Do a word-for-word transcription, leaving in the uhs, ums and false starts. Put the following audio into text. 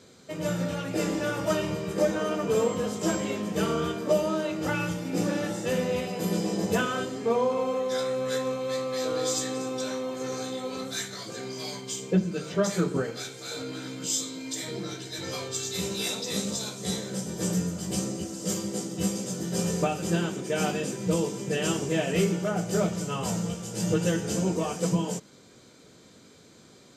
This is the trucker break. By the time we got into Tulsa town, we had eighty-five trucks and all. But there's a little block of bones.